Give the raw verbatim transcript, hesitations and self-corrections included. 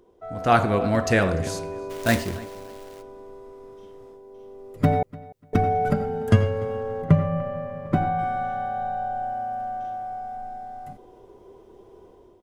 We'll talk about more tailors. Thank you.